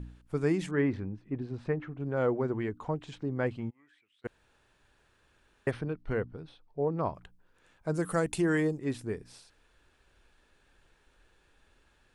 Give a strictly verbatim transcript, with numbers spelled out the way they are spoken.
For these reasons, it is essential to know whether we are consciously making use of a definite purpose or not. And the criterion is this.